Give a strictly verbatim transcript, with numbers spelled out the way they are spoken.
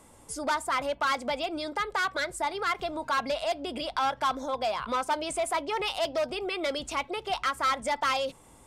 सुबह साढ़े पाँच बजे न्यूनतम तापमान शनिवार के मुकाबले एक डिग्री और कम हो गया। मौसम विशेषज्ञों ने एक दो दिन में नमी छटने के आसार जताए।